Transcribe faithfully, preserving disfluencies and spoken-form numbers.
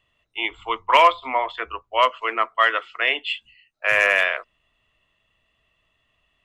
e foi próximo ao Centropop, foi na parte da frente. É,